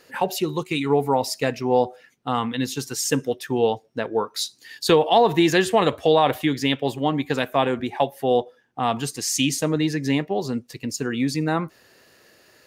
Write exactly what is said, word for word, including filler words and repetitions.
It helps you look at your overall schedule. Um, and it's just a simple tool that works. So all of these, I just wanted to pull out a few examples. One, because I thought it would be helpful um, just to see some of these examples and to consider using them.